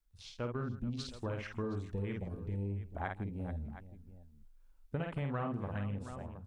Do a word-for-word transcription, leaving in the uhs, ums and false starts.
Stubborn beast flesh grows day by day back again. Then I came round to the hyena's farm.